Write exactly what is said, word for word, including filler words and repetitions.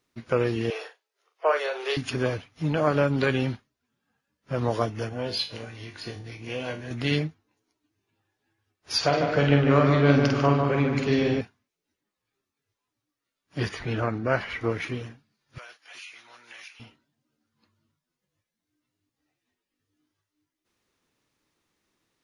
برای آینده که در این عالم داریم و مقدمه است برای یک زندگی ابدی. سعی کنیم راهی را انتخاب کنیم که اطمینان بخش باشه، بعد پشیمون نشیم.